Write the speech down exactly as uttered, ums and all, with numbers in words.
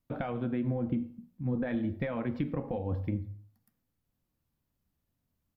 a causa dei molti modelli teorici proposti.